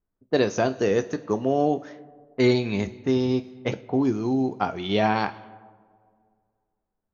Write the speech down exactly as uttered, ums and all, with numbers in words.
Interesante este, cómo en este Scooby-Doo había